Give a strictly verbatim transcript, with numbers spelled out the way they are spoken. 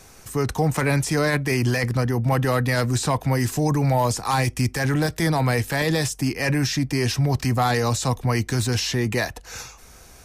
Földkonferencia Erdély legnagyobb magyar nyelvű szakmai fóruma az i té területén, amely fejleszti, erősíti és motiválja a szakmai közösséget.